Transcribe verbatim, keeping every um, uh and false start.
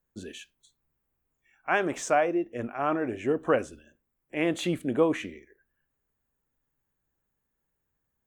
positions. I am excited and honored as your president and chief negotiator